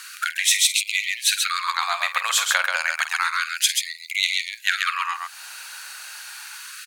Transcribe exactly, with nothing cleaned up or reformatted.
Kondisi Sisi selalu mengalami penusukan dari penyerangan Sisi yang menurun.